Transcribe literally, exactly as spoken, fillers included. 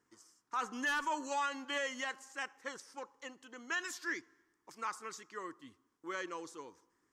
has never one day yet set his foot into the Ministry of National Security, where I now serve.